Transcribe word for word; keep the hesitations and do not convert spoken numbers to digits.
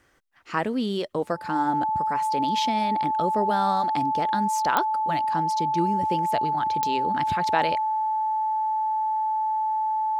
How do we overcome procrastination and overwhelm and get unstuck when it comes to doing the things that we want to do? I've talked about it